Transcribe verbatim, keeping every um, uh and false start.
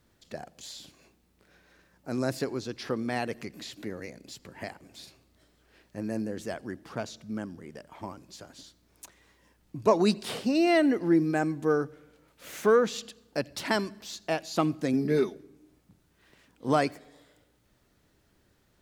steps. Unless it was a traumatic experience, perhaps. And then there's that repressed memory that haunts us. But we can remember first attempts at something new. Like